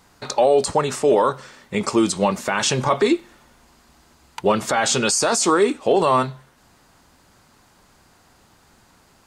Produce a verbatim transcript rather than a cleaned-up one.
All twenty-four includes one fashion puppy, one fashion accessory, hold on,